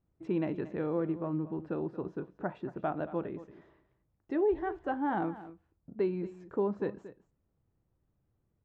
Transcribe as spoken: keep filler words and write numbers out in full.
teenagers who are already vulnerable to all sorts of pressures about their bodies. Do we have to have these corsets